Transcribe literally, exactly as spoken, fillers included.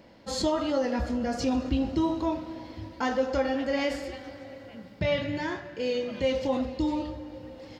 Osorio de la Fundación Pintuco, al doctor Andrés Perna eh, de Fontur,